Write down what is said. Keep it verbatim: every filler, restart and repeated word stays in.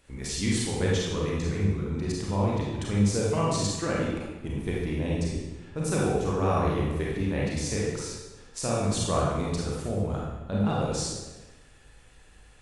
This useful vegetable into England is divided between Sir Francis Drake in fifteen eighty and Sir Walter Raleigh in fifteen eighty-six, some ascribing it to the former and others